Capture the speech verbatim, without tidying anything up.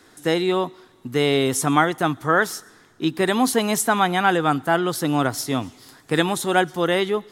ministerio de Samaritan Purse y queremos en esta mañana levantarlos en oración. Queremos orar por ellos.